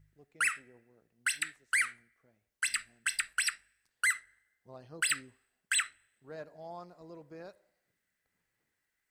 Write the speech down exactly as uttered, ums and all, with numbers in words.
look into your word. In Jesus' name we pray. Amen. Well, I hope you read on a little bit